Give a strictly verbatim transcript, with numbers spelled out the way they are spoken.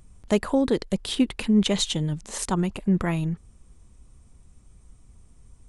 They called it acute congestion of the stomach and brain.